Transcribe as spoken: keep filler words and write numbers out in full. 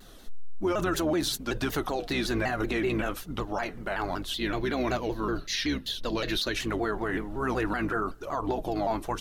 Well, there's always the difficulties in navigating of the right balance. You know, we don't want to overshoot the legislation to where we really render our local law enforcement